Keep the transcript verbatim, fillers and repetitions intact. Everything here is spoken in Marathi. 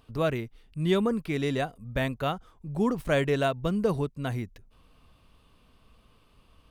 द्वारे नियमन केलेल्या बँका गुड फ्रायडेला बंद होत नाहीत.